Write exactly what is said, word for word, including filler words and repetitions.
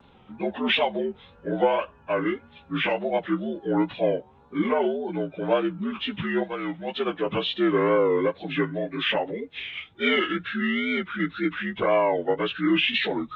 Donc le charbon, on va aller, le charbon, rappelez-vous, on le prend là-haut, donc on va aller multiplier, on va aller augmenter la capacité de l'approvisionnement de charbon, et, et puis, et puis, et puis, et puis, bah, on va basculer aussi sur le